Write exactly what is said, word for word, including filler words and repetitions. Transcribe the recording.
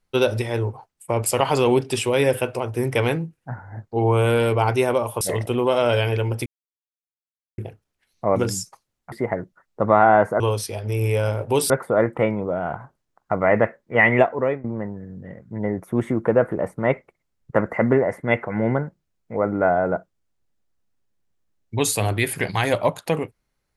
لا دي حلوة، فبصراحة زودت شوية، خدت واحدتين كمان. وبعديها بقى خلاص قلت له بقى يعني لما تيجي يعني. اه، بس شيء حلو. طب هسألك خلاص يعني آه، بص. سؤال تاني بقى. هبعدك يعني، لا قريب من من السوشي وكده في الأسماك. انت بتحب الأسماك عموما ولا لا؟ بص انا بيفرق معايا اكتر